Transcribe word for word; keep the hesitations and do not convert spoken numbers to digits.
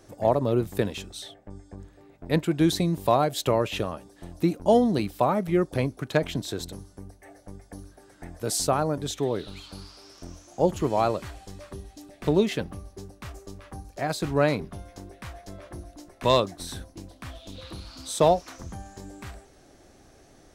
automotive finishes. Introducing Five Star Shine, the only five-year paint protection system. The Silent Destroyers, Ultraviolet, Pollution, Acid Rain, Bugs, Salt,